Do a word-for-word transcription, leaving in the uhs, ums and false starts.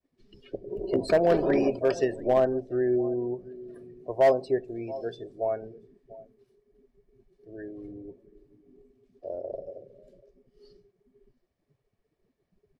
Can someone read verses one through, or volunteer to read verses one through uh,